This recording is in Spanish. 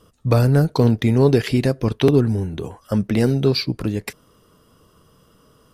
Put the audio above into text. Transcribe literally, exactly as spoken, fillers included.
Vanna continuó de gira por todo el mundo, ampliando su proyección.